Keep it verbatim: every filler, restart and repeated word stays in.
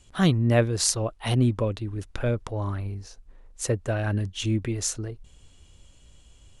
"I never saw anybody with purple eyes," said Diana dubiously.